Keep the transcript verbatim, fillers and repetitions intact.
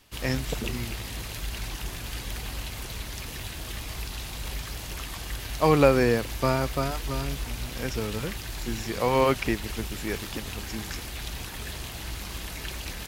Entity. Oh, la de pa pa pa. Eso, ¿verdad? Sí, sí, sí. Oh, ok, perfecto, sí, ya sé quién es. Sí, sí, sí.